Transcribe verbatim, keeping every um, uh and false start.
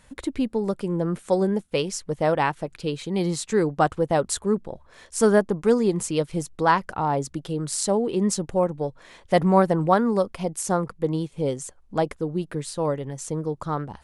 to people looking them full in the face without affectation, it is true, but without scruple, so that the brilliancy of his black eyes became so insupportable that more than one look had sunk beneath his, like the weaker sword in a single combat.